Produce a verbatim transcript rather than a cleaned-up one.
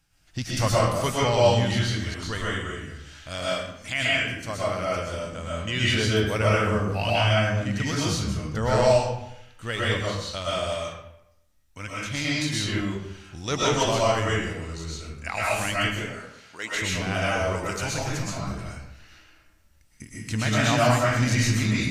He can talk about football, music is great. Uh, Hannah can talk about uh, music, whatever, all night. You can listen to them. They're all great hosts. Uh, when it came to liberal talk radio, it was Al Franken, Rachel Maddow. That's all they can talk about. Can you imagine Al Franken? He's easy to meet.